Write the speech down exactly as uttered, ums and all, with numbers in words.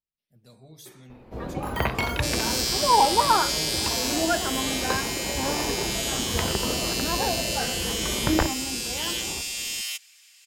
And the horseman. 어머, 엄마! 이모가 다 먹는다.